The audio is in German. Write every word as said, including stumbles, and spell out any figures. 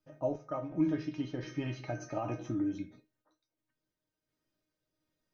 Aufgaben unterschiedlicher Schwierigkeitsgrade zu lösen.